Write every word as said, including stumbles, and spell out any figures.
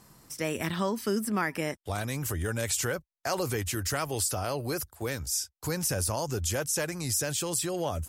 Stay at Whole Foods Market. Planning for your next trip? Elevate your travel style with Quince. Quince has all the jet-setting essentials you'll want